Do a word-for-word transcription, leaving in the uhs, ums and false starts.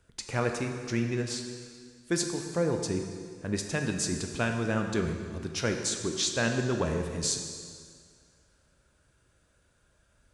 Practicality, dreaminess, physical frailty, and his tendency to plan without doing are the traits which stand in the way of his